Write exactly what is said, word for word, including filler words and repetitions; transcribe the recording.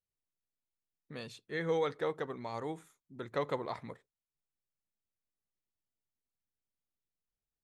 ماشي، ايه هو الكوكب المعروف بالكوكب الأحمر؟